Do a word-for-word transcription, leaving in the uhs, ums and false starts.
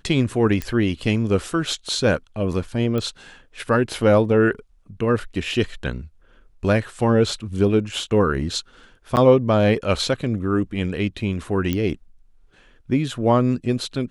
eighteen forty-three came the first set of the famous Schwarzwälder Dorfgeschichten, Black Forest Village Stories, followed by a second group in eighteen forty-eight. These won instant